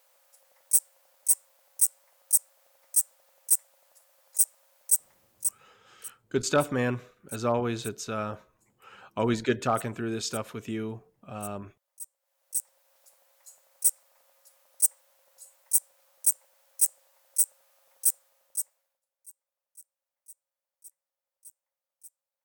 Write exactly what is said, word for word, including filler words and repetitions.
Good stuff, man. As always, it's uh, always good talking through this stuff with you. Um,